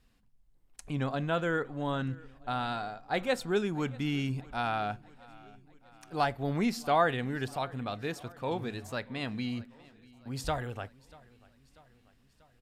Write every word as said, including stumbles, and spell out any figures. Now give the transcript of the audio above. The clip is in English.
You know, another one, uh, I guess really would be, uh, like when we started, and we were just talking about this with COVID, it's like, man, we, we started with like